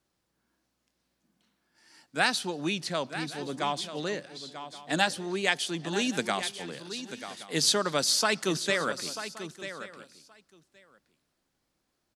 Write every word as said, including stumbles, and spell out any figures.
That's what we tell people the gospel is. And that's what we actually believe the gospel is. It's sort of a psychotherapy.